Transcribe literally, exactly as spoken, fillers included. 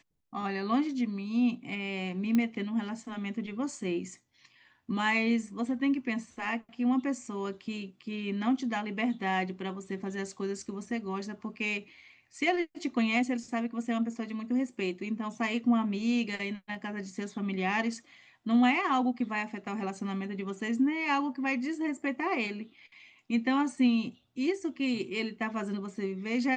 Olha, longe de mim, eh, me meter no relacionamento de vocês, mas você tem que pensar que uma pessoa que, que não te dá liberdade para você fazer as coisas que você gosta, porque se ele te conhece, ele sabe que você é uma pessoa de muito respeito. Então, sair com uma amiga, ir na casa de seus familiares, não é algo que vai afetar o relacionamento de vocês, nem é algo que vai desrespeitar ele. Então, assim, isso que ele está fazendo você viver já